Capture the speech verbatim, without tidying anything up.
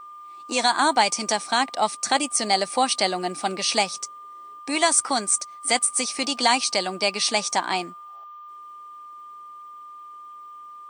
Ihre Arbeit hinterfragt oft traditionelle Vorstellungen von Geschlecht. Bühlers Kunst setzt sich für die Gleichstellung der Geschlechter ein.